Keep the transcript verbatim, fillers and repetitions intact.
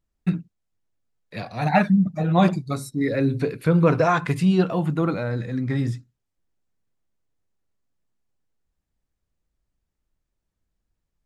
يعني انا عارف إنه بتاع اليونايتد، بس الف- فينجر ده قعد كتير قوي في الدوري ال- الانجليزي.